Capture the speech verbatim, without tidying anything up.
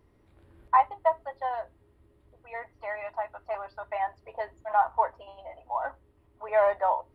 I think that's such a weird stereotype of Taylor Swift fans because we're not fourteen anymore. We are adults.